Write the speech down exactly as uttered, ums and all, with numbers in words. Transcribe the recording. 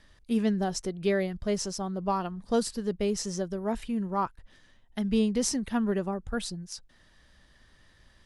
Even thus did Geryon place us on the bottom, close to the bases of the rough-hewn rock, and being disencumbered of our persons.